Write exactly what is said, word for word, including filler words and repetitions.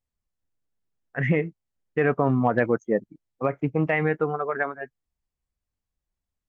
মানে সেরকম মজা করছি আর কি। আবার টিফিন টাইমে তো মনে করো যে আমাদের